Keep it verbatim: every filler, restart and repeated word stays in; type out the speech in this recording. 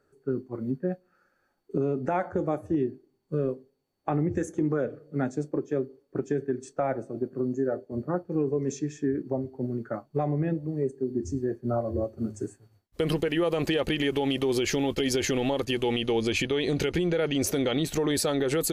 pornite. Dacă va fi anumite schimbări în acest proces, proces de licitare sau de prelungire a contractelor, vom ieși și vom comunica. La moment nu este o decizie finală luată în acest sens. Pentru perioada întâi aprilie două mii douăzeci și unu - treizeci și unu martie două mii douăzeci și doi, întreprinderea din stânga Nistrului s-a angajat să